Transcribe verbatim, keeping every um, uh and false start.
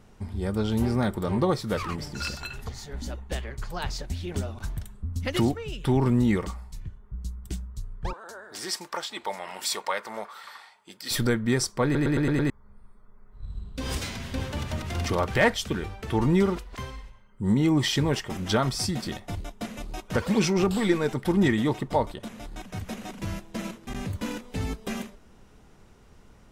Я даже не знаю куда. Ну давай сюда переместимся. Ту турнир. Здесь мы прошли, по-моему, все, поэтому иди сюда бесполезно. Че, опять что ли? Турнир милых щеночков, Jump City. Так мы же уже были на этом турнире, елки-палки.